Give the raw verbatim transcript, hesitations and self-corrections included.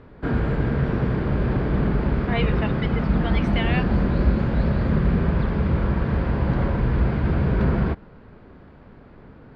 Ah, il veut faire péter des trucs en extérieur.